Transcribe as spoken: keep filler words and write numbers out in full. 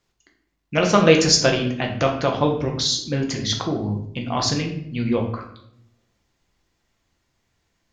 Nelson later studied at Doctor Holbrook's military school in Ossining, New York.